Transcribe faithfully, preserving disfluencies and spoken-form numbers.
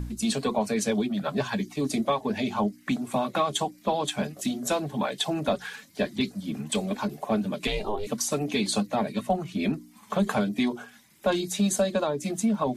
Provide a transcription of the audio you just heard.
指出到國際社會面臨一系列挑戰，包括氣候變化加速、多場戰爭同埋衝突、日益嚴重嘅貧困同埋饑餓以及新技術帶嚟嘅風險。佢強調，第二次世界大戰之後，